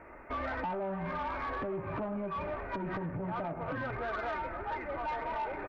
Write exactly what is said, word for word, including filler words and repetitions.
ale to jest koniec tej konfrontacji.